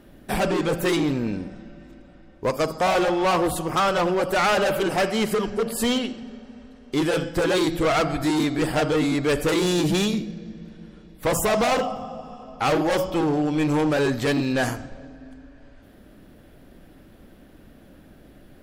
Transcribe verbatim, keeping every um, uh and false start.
حبيبتين. وقد قال الله سبحانه وتعالى في الحديث القدسي: إذا ابتليت عبدي بحبيبتيه فصبر عوضته منهما الجنة.